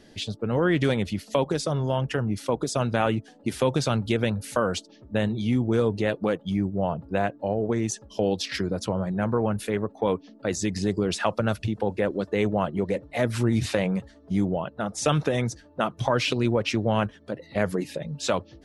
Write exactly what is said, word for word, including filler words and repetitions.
But what you're doing, if you focus on the long term, you focus on value, you focus on giving first, then you will get what you want. That always holds true. That's why my number one favorite quote by Zig Ziglar is, help enough people get what they want. You'll get everything you want. Not some things, not partially what you want, but everything. So